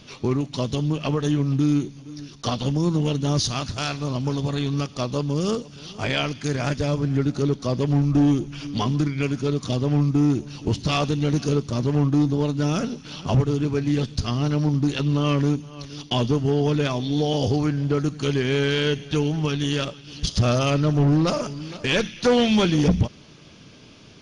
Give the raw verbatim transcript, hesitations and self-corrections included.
ഒരു ഖദം അവിടെയുണ്ട്. ഖദം എന്ന് പറഞ്ഞാൽ സാധാരണ നമ്മൾ പറയുന്ന ഖദം, അയാൾക്ക് രാജാവിൻ്റെ അടുക്കൽ ഖദമുണ്ട്, മന്ത്രിയുടെ അടുക്കൽ ഖദമുണ്ട്, ഉസ്താദിൻ്റെ അടുക്കൽ ഖദമുണ്ട് എന്ന് പറഞ്ഞാൽ അവിടെ ഒരു വലിയ സ്ഥാനമുണ്ട് എന്നാണ്. അതുപോലെ അല്ലാഹുവിൻ്റെ അടുക്കൽ ഏറ്റവും വലിയ സ്ഥാനമുള്ള ഏറ്റവും വലിയ